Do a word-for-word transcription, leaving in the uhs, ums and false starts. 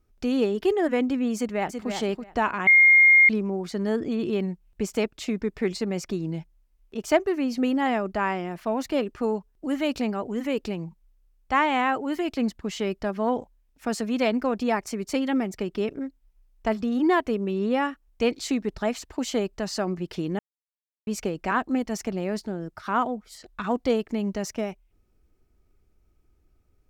Det er ikke nødvendigvis et hvert projekt, der ej bliver moset ned i en bestemt type pølsemaskine. Eksempelvis mener jeg jo, der er forskel på udvikling og udvikling. Der er udviklingsprojekter, hvor for så vidt angår de aktiviteter, man skal igennem, der ligner det mere den type driftsprojekter, som vi kender. Vi skal i gang med, der skal laves noget kravsafdækning, der skal